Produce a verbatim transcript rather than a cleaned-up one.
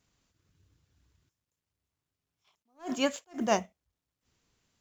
молодец тогда